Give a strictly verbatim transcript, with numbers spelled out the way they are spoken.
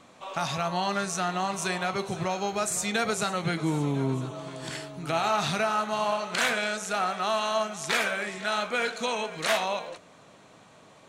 قهرمان زنان زینب کبرا و بس سینه بزن و بگو قهرمان زنان زینب کبرا